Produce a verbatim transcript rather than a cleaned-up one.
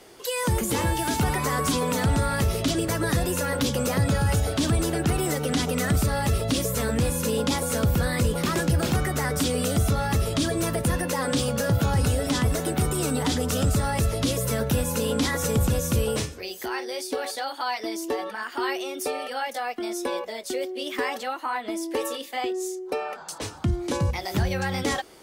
Cause I don't give a fuck about you no more. Give me back my hoodie so I'm kicking down doors. You ain't even pretty looking back and I'm sure you still miss me, that's so funny. I don't give a fuck about you, you swore you would never talk about me before. You lied, looking filthy in your ugly jean shorts. You still kiss me, now shit's history. Regardless, you're so heartless. Led my heart into your darkness. Hid the truth behind your harmless pretty face. And I know you're running out of